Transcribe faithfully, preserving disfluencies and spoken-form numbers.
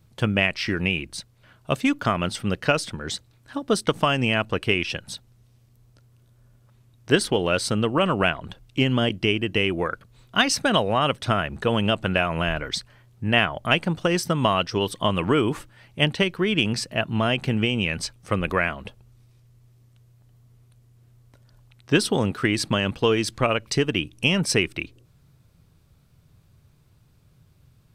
to match your needs. A few comments from the customers help us define the applications. This will lessen the runaround in my day-to-day work. I spent a lot of time going up and down ladders. Now I can place the modules on the roof and take readings at my convenience from the ground. This will increase my employees' productivity and safety.